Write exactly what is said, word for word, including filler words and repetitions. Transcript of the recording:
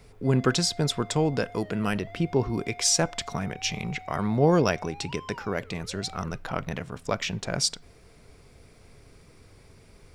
When participants were told that open-minded people who accept climate change are more likely to get the correct answers on the cognitive reflection test,